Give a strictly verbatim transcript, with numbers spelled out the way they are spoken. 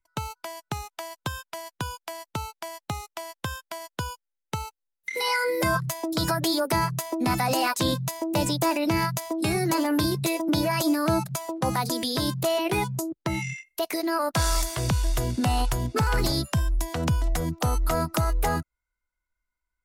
木こびよが流れ足デジタルな夢の見る未来の音が響いてるテクノーバーメモリーおここと